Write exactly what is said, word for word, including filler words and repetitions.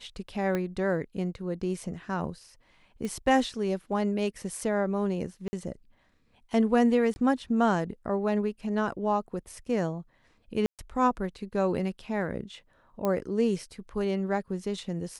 to carry dirt into a decent house, especially if one makes a ceremonious visit. And when there is much mud, or when we cannot walk with skill, it is proper to go in a carriage, or at least to put in requisition the